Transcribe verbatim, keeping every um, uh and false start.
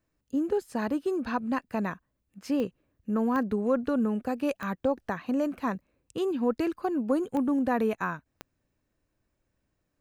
ᱤᱧ ᱫᱚ ᱥᱟᱹᱨᱤᱜᱮᱧ ᱵᱷᱟᱵᱽᱱᱟᱜ ᱠᱟᱱᱟ ᱡᱮ ᱱᱚᱶᱟ ᱫᱩᱣᱟᱹᱨ ᱫᱚ ᱱᱚᱝᱠᱟ ᱜᱮ ᱟᱴᱚᱠ ᱛᱟᱦᱮᱸ ᱞᱮᱱᱠᱷᱟᱱ ᱤᱧ ᱦᱳᱴᱮᱞ ᱠᱷᱚᱱ ᱵᱟᱹᱧ ᱩᱰᱩᱠ ᱫᱟᱲᱮᱭᱟᱜᱼᱟ ᱾